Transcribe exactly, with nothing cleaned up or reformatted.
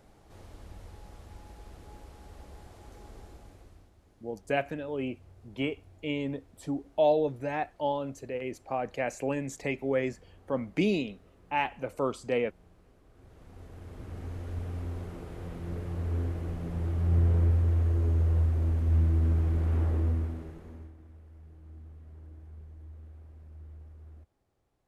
We'll definitely get into all of that on today's podcast. Lynn's takeaways from being at the first day of